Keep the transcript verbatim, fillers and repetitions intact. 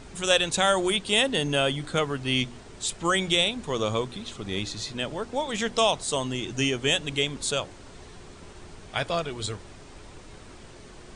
For that entire weekend, and uh, you covered the spring game for the Hokies for the A C C Network. What was your thoughts on the, the event and the game itself? I thought it was a